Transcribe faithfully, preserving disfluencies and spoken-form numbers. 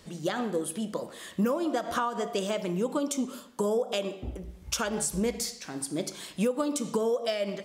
beyond those people, knowing the power that they have, and you're going to go and transmit, transmit, you're going to go and